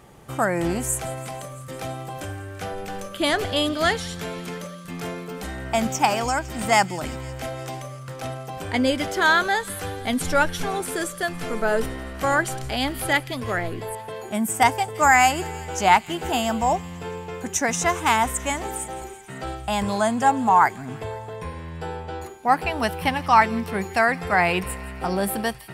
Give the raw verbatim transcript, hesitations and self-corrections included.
Cruz, Kim English, and Taylor Zebley. Anita Thomas, instructional assistant for both first and second grades. In second grade, Jackie Campbell, Patricia Haskins, and Linda Martin. Working with kindergarten through third grades, Elizabeth